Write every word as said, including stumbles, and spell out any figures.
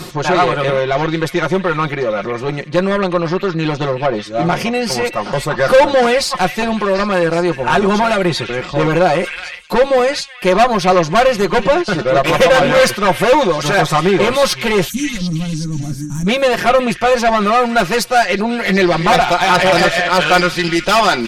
Pues oye, eh, labor de investigación, pero no han querido ver. Los dueños ya no hablan con nosotros ni los de los bares. Ya, imagínense cómo, cómo es hacer un programa de radio por algo mal habréis hecho. De verdad, ¿eh? ¿Cómo es que vamos a los bares de copas? Que era nuestro feudo. O sea, amigos. Hemos crecido. A mí me dejaron mis padres abandonar una cesta en un en el Bambara. Hasta, hasta, nos, hasta nos invitaban.